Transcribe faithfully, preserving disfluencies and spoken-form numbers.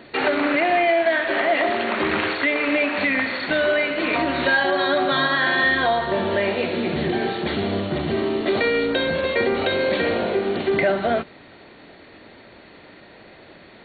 Cover